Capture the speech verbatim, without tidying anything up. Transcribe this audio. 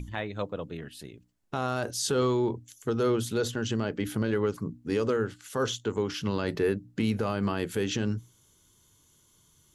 how you hope it'll be received? Uh, so for those listeners who might be familiar with the other first devotional I did, Be Thou My Vision,